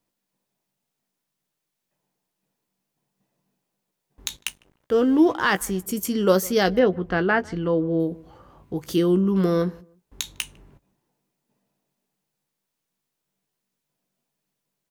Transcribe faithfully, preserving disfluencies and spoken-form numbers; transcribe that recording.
Tolú àti Títí lọ sí Abẹ́òkúta láti lọ wo òkè Olúmọ.